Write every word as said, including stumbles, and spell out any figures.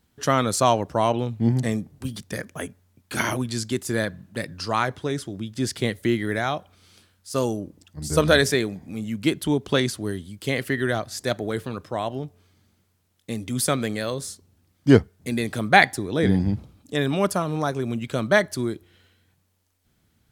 trying to solve a problem, mm-hmm. and we get that, like, God, we just get to that that dry place where we just can't figure it out. So sometimes they say when you get to a place where you can't figure it out, step away from the problem and do something else. Yeah. And then come back to it later. Mm-hmm. And then more time than likely when you come back to it,